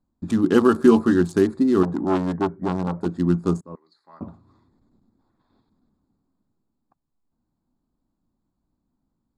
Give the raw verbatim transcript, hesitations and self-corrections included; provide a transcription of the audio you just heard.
Did you ever feel for your safety, or were you just young enough that you would just thought it was fun?